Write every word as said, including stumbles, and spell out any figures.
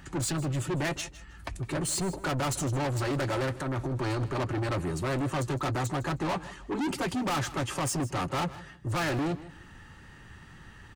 por cento de free bet. Eu quero cinco cadastros novos aí da galera que está me acompanhando pela primeira vez. Vai ali, faz o teu cadastro na K T O. O link está aqui embaixo para te facilitar, tá? Vai ali.